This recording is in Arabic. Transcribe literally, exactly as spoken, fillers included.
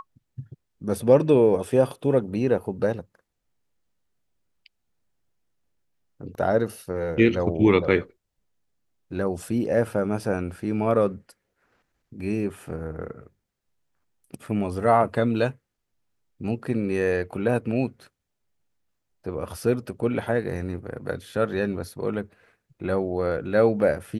بس برضو فيها خطورة كبيرة، خد بالك. انت عارف آه، ايه لو الخطورة طيب؟ لو في آفة مثلا، في مرض جه في في مزرعة كاملة، ممكن ي- كلها تموت، تبقى خسرت كل حاجة يعني، ب- بعد الشر يعني. بس بقولك، لو لو بقى في